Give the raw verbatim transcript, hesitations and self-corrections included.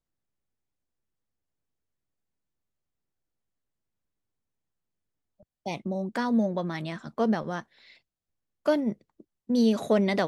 แปดโมงเก้าโมงประมาณเนี้ยค่ะก็แบบว่าก็มีคนนะแต่